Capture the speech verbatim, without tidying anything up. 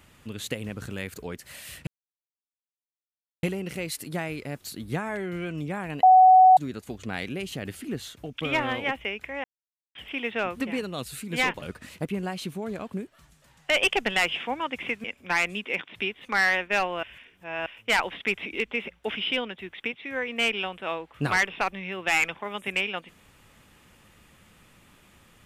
onder een steen hebben geleefd ooit. Helene Geest, jij hebt jaren, jaren... doe je dat volgens mij. Lees jij de files op... Uh, ja, ja, zeker. Ja. Files ook. De ja. binnenlandse files ja. op leuk. Heb je een lijstje voor je ook nu? Uh, ik heb een lijstje voor me, want ik zit nou ja, niet echt spits, maar wel... Uh, Uh, ja, of spits, het is officieel natuurlijk spitsuur in Nederland ook. Nou. Maar er staat nu heel weinig hoor, want in Nederland